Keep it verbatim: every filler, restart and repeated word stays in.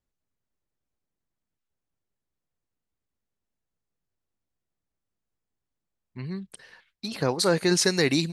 Ujú. Hija, vos sabés que el senderismo